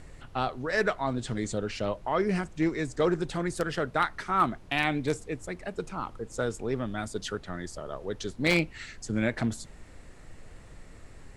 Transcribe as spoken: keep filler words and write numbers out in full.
Uh, read on the Tony Soto Show. All you have to do is go to the tony soto show dot com and just, it's like at the top, it says leave a message for Tony Soto, which is me. So then it comes